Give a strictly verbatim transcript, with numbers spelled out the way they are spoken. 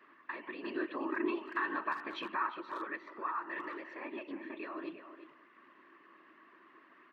Ai primi due turni hanno partecipato solo le squadre delle serie inferiori.